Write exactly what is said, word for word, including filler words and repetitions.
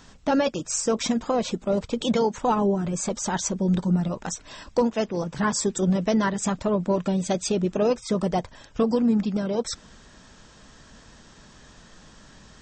და მეტიც, ზოგ შემთხვევაში პროექტი კიდევ უფრო აუარესებს არსებულ მდგომარეობას. კონკრეტულად, რას უწუნებენ არასამთავრობო ორგანიზაციები პროექტს, ზოგადად, როგორ მიმდინარეობს